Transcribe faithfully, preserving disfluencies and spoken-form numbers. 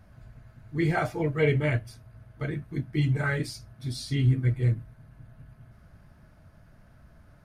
We have already met, but it would be nice to see him again.